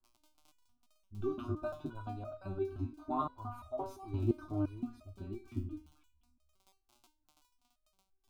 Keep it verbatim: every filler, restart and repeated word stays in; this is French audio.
D'autres partenariats avec des points en France et à l'étranger sont à l'étude.